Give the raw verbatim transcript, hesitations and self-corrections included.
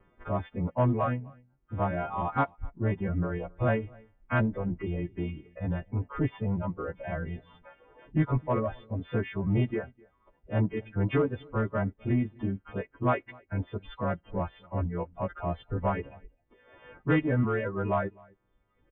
broadcasting online via our app, Radio Maria Play, and on D A B in an increasing number of areas. You can follow us on social media, and if you enjoy this program, please do click like and subscribe to us on your podcast provider. Radio Maria relies